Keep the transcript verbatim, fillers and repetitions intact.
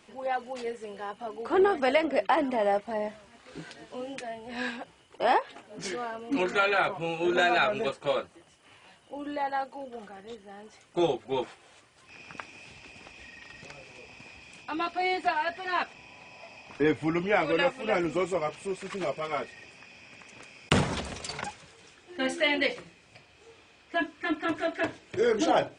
Buya buye zingapha ku. Khona vele ngeanda lapha. Unganya. Eh? Ulala lapho, ulala lapho ngosikhona. Ulala kubo ngale zanzi. Go, go. Amaphoyisa apha lapha. Evula umnyango lefuna uzozwa kabusuku sithi ngaphakathi. Come stand there. Come, come, come, come, come. Hey, Mshad.